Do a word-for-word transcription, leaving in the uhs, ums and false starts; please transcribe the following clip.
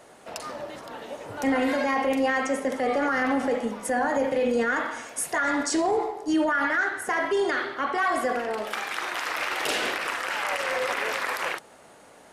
Înainte de a premia aceste fete, mai am o fetiță de premiat, Stanciu Ioana Sabina. Aplauze, vă rog!